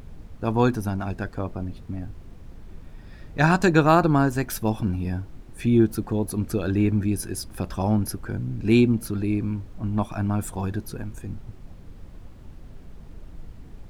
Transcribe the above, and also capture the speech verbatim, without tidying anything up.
Da wollte sein alter Körper nicht mehr. Er hatte gerade mal sechs Wochen hier. Viel zu kurz, um zu erleben, wie es ist, vertrauen zu können, Leben zu leben und noch einmal Freude zu empfinden.